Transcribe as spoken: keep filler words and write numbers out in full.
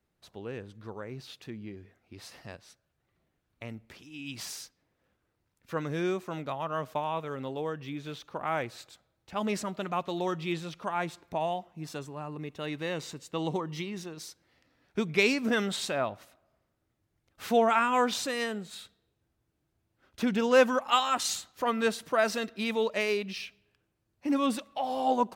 gospel is grace to you, he says, and peace. From who? From God our Father and the Lord Jesus Christ. Tell me something about the Lord Jesus Christ, Paul. He says, well, let me tell you this. It's the Lord Jesus who gave himself for our sins to deliver us from this present evil age. And it was all according